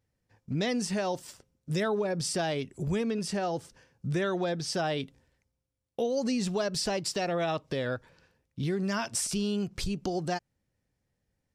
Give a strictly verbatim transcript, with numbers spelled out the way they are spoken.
Men's Health, their website, Women's Health, their website, all these websites that are out there, you're not seeing people that